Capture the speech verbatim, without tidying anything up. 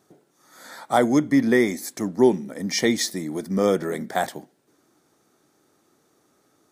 I would be loath to run and chase thee with murdering paddle.